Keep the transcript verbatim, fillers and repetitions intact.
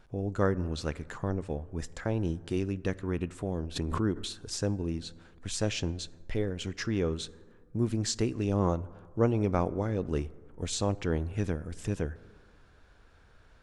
The whole garden was like a carnival, with tiny, gaily decorated forms in groups, assemblies, processions, pairs or trios, moving stately on, running about wildly, or sauntering hither or thither.